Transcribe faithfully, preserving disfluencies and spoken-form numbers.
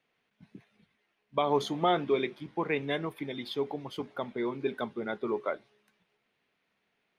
Bajo su mando el equipo renano finalizó como subcampeón del campeonato local.